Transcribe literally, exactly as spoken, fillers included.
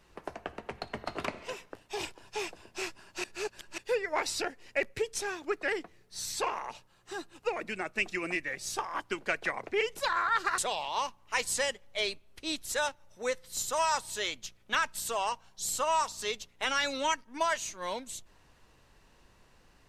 Here you are, sir. A pizza with a saw. Though I do not think you will need a saw to cut your pizza. Saw? I said a pizza with sausage. Not saw, sausage, and I want mushrooms.